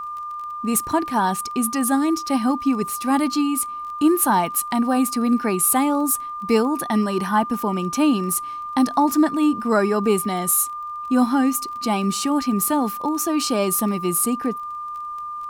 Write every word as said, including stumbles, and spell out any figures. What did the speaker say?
This podcast is designed to help you with strategies, insights, and ways to increase sales, build and lead high-performing teams, and ultimately grow your business. Your host, James Short himself, also shares some of his secrets.